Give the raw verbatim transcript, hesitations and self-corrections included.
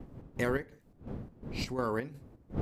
Eric Schwerin,